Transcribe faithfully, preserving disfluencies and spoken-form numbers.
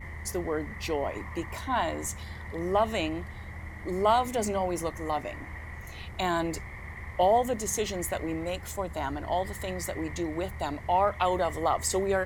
the word joy, because loving, love doesn't always look loving. And all the decisions that we make for them and all the things that we do with them are out of love. So we are